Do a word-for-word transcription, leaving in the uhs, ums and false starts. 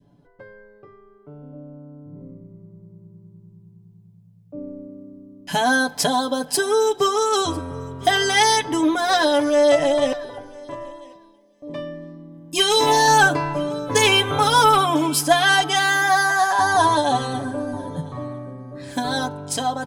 Hatabatubu Eledumare. You are the most high God. Hatabatubu